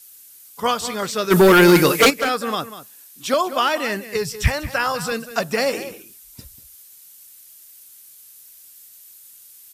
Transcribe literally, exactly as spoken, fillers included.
crossing our southern border illegally. eight thousand a month. Joe Biden is ten thousand a day.